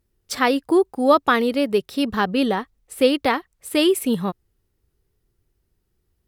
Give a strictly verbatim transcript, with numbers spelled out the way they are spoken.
ଛାଇକୁ କୂଅପାଣିରେ ଦେଖି ଭାବିଲା, ସେଇଟା ସେଇ ସିଂହ ।